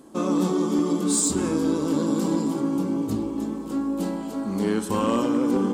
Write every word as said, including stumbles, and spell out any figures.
If I